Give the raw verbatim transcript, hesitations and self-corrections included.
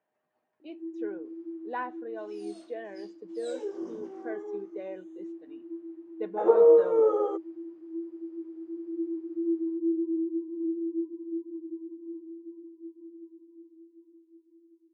It's true. Life really is generous to those who pursue their destiny. The boys, though.